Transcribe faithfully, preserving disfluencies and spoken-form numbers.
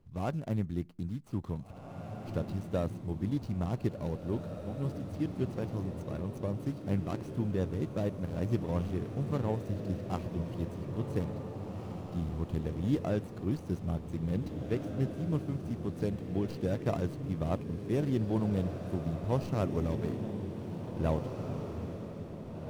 wagen einen Blick in die Zukunft. Statistas Mobility Market Outlook prognostiziert für zweitausendzweiundzwanzig ein Wachstum der weltweiten Reisebranche um voraussichtlich achtundvierzig Prozent. Die Hotellerie als größtes Marktsegment wächst mit siebenundfünfzig Prozent wohl stärker als Privat- und Ferienwohnungen sowie Pauschalurlaube. Laut